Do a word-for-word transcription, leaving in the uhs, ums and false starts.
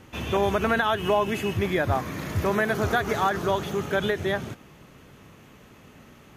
तो मतलब मैंने आज व्लॉग भी शूट नहीं किया था, तो मैंने सोचा कि आज व्लॉग शूट कर लेते हैं।